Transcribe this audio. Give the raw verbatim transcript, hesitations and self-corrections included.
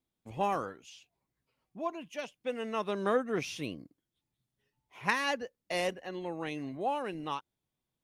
horrors. What had just been another murder scene? Had Ed and Lorraine Warren not